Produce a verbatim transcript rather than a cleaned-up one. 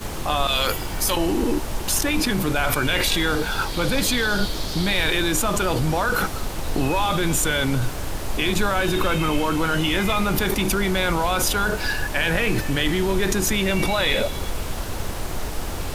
Uh, so stay tuned for that for next year. But this year, man, it is something else. Mark Robinson is your Isaac Redman Award winner. He is on the fifty-three man roster. And hey, maybe we'll get to see him play.